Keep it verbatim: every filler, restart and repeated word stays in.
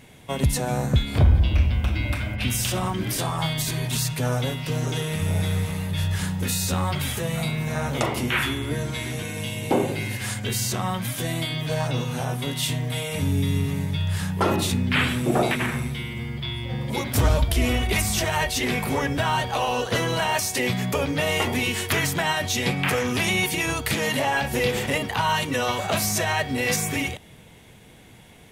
Heart attack. And sometimes you just gotta believe there's something that'll give you relief. There's something that'll have what you need, what you need. We're broken, it's tragic, we're not all elastic, but maybe there's magic. Believe you could have it, and I know of sadness the